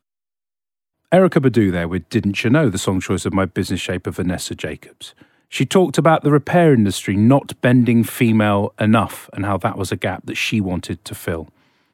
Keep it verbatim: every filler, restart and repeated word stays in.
Erykah Badu there with Didn't You Know, the song choice of My Business Shaper, Vanessa Jacobs. She talked about the repair industry not bending female enough and how that was a gap that she wanted to fill.